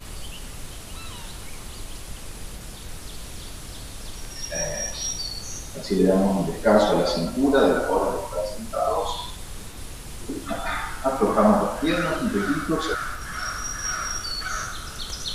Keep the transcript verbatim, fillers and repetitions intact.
Eso. Así le damos un descanso a la cintura del borde de estar sentados. Aflojamos las piernas un poquito.